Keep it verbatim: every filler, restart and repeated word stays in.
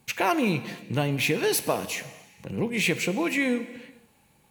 Nóżkami, daj mi się wyspać. Ten drugi się przebudził